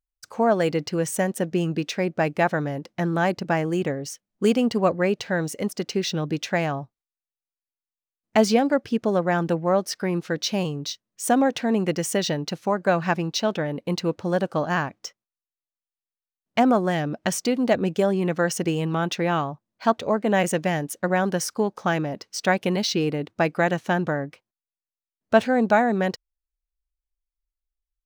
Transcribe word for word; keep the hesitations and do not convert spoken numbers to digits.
correlated to a sense of being betrayed by government and lied to by leaders, leading to what Ray terms institutional betrayal. As younger people around the world scream for change, some are turning the decision to forego having children into a political act. Emma Lim, a student at McGill University in Montreal, helped organize events around the school climate strike initiated by Greta Thunberg. But her environmental